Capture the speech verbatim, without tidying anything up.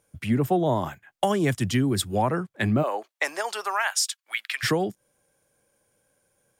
beautiful lawn. All you have to do is water and mow, and they'll do the rest. Weed control,